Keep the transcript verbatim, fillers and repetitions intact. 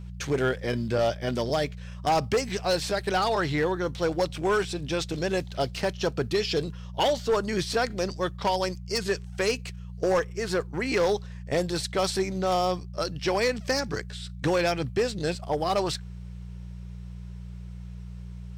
Twitter and uh, and the like. Uh, big uh, second hour here. We're going to play What's Worse in just a minute, a catch-up edition. Also a new segment we're calling Is It Fake or Is It Real? And discussing uh, uh, Jo-Ann Fabrics going out of business. A lot of us